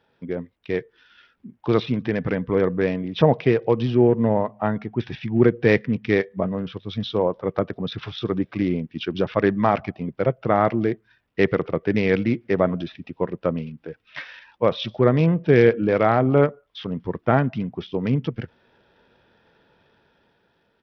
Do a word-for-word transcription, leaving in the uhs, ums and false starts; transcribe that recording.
che cosa si intende per employer branding? Diciamo che oggigiorno anche queste figure tecniche vanno in un certo senso trattate come se fossero dei clienti, cioè bisogna fare il marketing per attrarli e per trattenerli e vanno gestiti correttamente. Ora, sicuramente le R A L sono importanti in questo momento perché